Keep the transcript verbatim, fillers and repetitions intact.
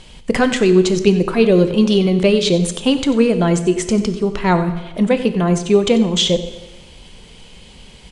The country which has been the cradle of Indian invasions came to realize the extent of your power and recognized your generalship.